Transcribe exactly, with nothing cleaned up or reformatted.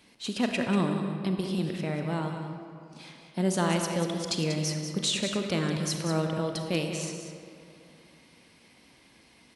She kept her own, and became it very well. And his eyes filled with tears, which trickled down his furrowed old face.